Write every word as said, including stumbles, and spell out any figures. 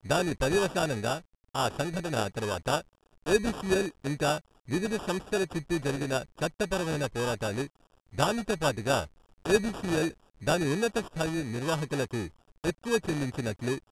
దాని పర్యవసానంగా ఆ సంఘటన తర్వాత ఏబిసిఎల్ ఇంకా వివిధ సంస్థల చుట్టూ జరిగిన చట్టపరమైన పోరాటాలు, దానితో పాటుగా ఏబిసిఎల్ దాని ఉన్నత స్థాయి నిర్వాహకులకు ఎక్కువ చెల్లించినట్లు